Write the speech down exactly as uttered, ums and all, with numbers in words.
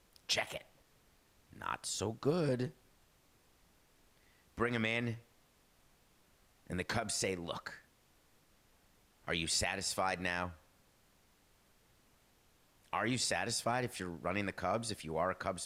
Check it. Not so good. Bring him in. And the Cubs say, look, are you satisfied now? Are you satisfied if you're running the Cubs, if you are a Cubs